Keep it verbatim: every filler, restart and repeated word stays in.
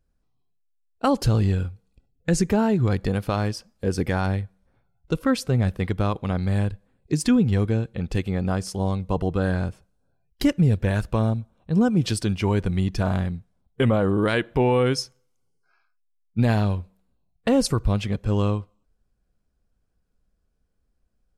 I'll tell you, as a guy who identifies as a guy, the first thing I think about when I'm mad is doing yoga and taking a nice long bubble bath. Get me a bath bomb and let me just enjoy the me time. Am I right, boys? Now, as for punching a pillow,